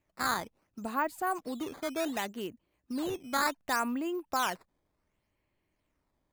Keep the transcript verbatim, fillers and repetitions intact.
ᱟᱨ ᱵᱷᱟᱨᱥᱟᱢ ᱩᱫᱩᱜ ᱥᱚᱫᱚᱨ ᱞᱟᱹᱜᱤᱫ ᱢᱤᱫ ᱵᱟᱨ ᱴᱟᱢᱵᱞᱤᱝ ᱯᱟᱥ